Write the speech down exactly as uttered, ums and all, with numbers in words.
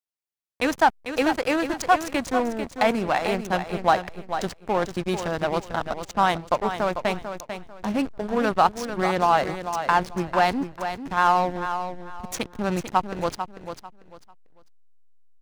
It was tough. It was, it was, it was a tough schedule anyway, in terms of like, just for a T V show, there wasn't that much time. But also I think, I think all of us realised as we went how particularly tough it was.